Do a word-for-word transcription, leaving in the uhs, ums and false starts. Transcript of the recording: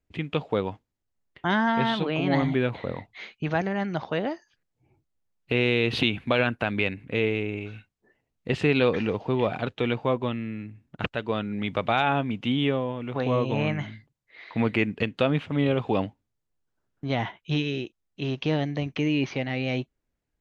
distintos juegos. Ah, Esos son como en buena. videojuegos. ¿Y Valorant no juegas? Eh, sí, Valorant también. Eh, ese lo, lo juego harto, lo he jugado con, hasta con mi papá, mi tío, lo he jugado Buena. con, como que en, en toda mi familia lo jugamos. Ya. ¿Y, y qué onda? ¿En qué división había ahí?